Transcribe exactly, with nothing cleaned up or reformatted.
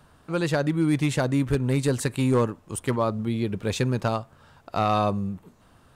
पहले शादी भी हुई थी, शादी फिर नहीं चल सकी और उसके बाद भी ये डिप्रेशन में था।